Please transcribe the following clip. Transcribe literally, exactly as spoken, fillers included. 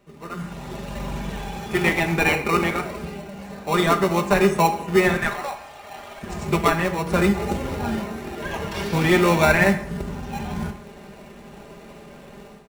किले के अंदर एंटर होने का। और यहाँ पे बहुत सारी शॉप्स भी हैं, दुकानें बहुत सारी, और ये लोग आ रहे हैं।